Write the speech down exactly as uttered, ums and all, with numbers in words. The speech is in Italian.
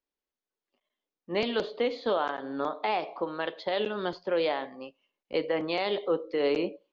Nello stesso anno è con Marcello Mastroianni e Daniel Auteuil